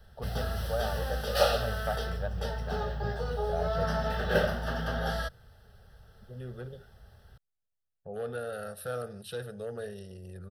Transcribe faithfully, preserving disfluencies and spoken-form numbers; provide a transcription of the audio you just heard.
كنت شويه عليه بس هو ما ينفعش يغني بيني وبينك، هو انا فعلا شايف ان هو ما ي...